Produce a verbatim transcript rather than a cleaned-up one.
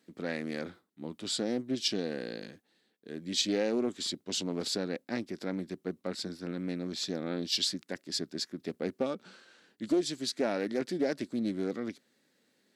il Premier, molto semplice, eh, dieci euro che si possono versare anche tramite PayPal senza nemmeno vi sia la necessità che siate iscritti a PayPal. Il codice fiscale e gli altri dati quindi vi verrà